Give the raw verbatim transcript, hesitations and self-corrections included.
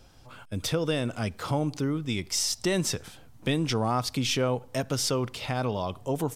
Until then, I combed through the extensive Ben Joravsky Show episode catalog, over